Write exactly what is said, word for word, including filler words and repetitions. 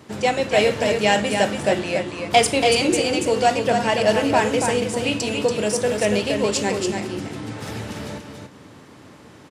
हत्या में प्रयुक्त हथियार भी जब्त कर लिए। एसपी वीरेंद्र सिंह ने कोतवाली प्रभारी अरुण पांडे सहित पूरी टीम को पुरस्कृत करने की घोषणा की है।